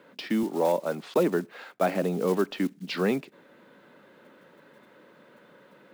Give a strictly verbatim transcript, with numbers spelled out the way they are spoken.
to raw unflavored by heading over to drink